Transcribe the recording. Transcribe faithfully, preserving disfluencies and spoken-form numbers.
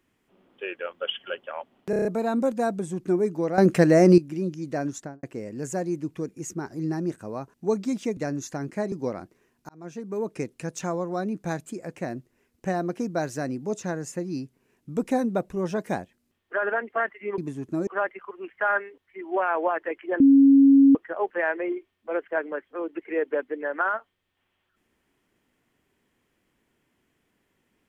تێدا بەشکلێکەوە لە بەرامبەردا بزوتنەوەی گۆڕان کە لایەنی گرنگی دانوستانەکەیە لە زاری دکتۆر ئیسماعیل نامیقەوە وەک یەکێک دانوستانکاری گۆڕان ئاماژەی بەوە کرد کە چاوەڕوانی پارتی ئەکەن پەیامەکەی بارزانی بۆ چارەسەری بکەن بە پرۆژەکار برادرانی پارتی بزوتنەوەی وڵاتی کوردستان وا وا تاکیداً کە ئەو پەیامەی بەڕێز کاک مەسعود بکرێت بە بنەما